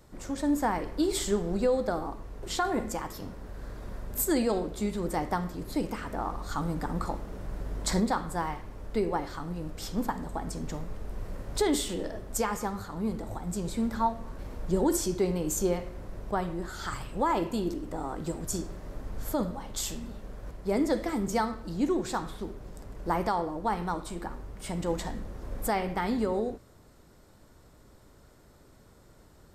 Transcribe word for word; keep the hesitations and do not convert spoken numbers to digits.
出生在衣食无忧的商人家庭，自幼居住在当地最大的航运港口，成长在对外航运频繁的环境中，正是家乡航运的环境熏陶，尤其对那些关于海外地理的游记分外痴迷。沿着赣江一路上溯，来到了外贸巨港泉州城，在南邮